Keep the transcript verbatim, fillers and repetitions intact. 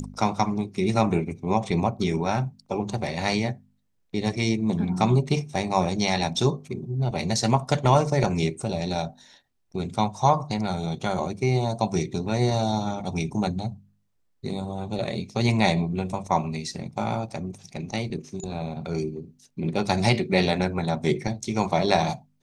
không không kiểu không được promote remote nhiều quá, tôi cũng thấy vậy hay á. Thì đôi khi Ờ. mình không nhất thiết phải ngồi ở nhà làm suốt, kiểu như vậy nó sẽ mất kết nối với đồng nghiệp, với lại là mình không khó để mà trao đổi cái công việc được với ờ, đồng nghiệp của mình đó. Thì, ờ, với lại có những ngày mình lên văn phòng thì sẽ có cảm cảm thấy được là ừ mình có cảm thấy được đây là nơi mình làm việc á, chứ không phải là